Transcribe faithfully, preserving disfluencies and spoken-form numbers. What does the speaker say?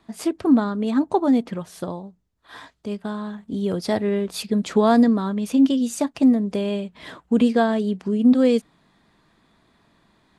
슬픈 마음이 한꺼번에 들었어. 내가 이 여자를 지금 좋아하는 마음이 생기기 시작했는데, 우리가 이 무인도에